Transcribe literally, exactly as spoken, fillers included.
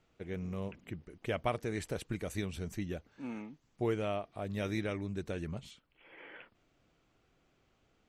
que no que, que aparte de esta explicación sencilla mm. pueda añadir algún detalle más.